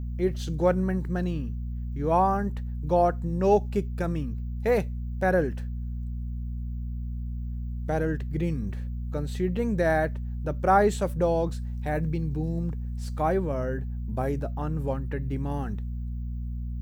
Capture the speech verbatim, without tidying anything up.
It's government money. You aren't got no kick coming. Hey, Perrault. Perrault grinned, considering that the price of dogs had been boomed skyward by the unwanted demand.